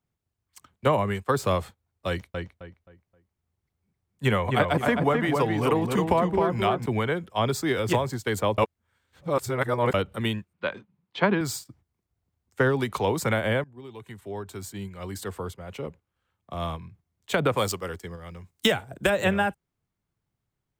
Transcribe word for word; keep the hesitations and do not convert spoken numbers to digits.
No, I mean, first off, like, like, like, like, like, you know, you know I, I think I, I Wemby's a little, a little too popular, popular not to win it. Honestly, as yeah. long as he stays healthy. But I mean, that, Chet is fairly close, and I am really looking forward to seeing at least their first matchup. Um, Chet definitely has a better team around him. Yeah, that and know. that.